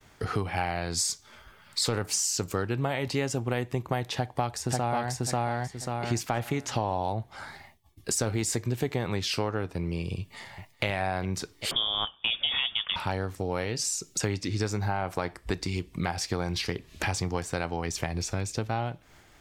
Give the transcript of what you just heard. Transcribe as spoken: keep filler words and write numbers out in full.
who has sort of subverted my ideas of what I think my checkboxes are. Checkboxes are. Checkboxes are. He's five feet tall, so he's significantly shorter than me, and higher voice. So he he doesn't have like the deep masculine straight passing voice that I've always fantasized about.